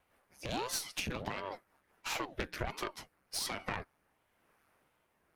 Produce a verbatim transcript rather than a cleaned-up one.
These children should be treated separately.